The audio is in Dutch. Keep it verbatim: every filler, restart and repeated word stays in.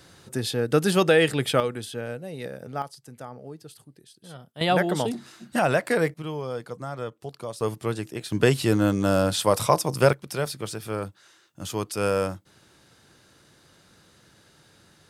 Dat is, uh, dat is wel degelijk zo. Dus uh, nee, uh, laatste tentamen ooit als het goed is. Dus. Ja. En jouw lekker man. Ja, lekker. Ik bedoel, uh, ik had na de podcast over Project X een beetje een uh, zwart gat wat werk betreft. Ik was even een soort... Uh,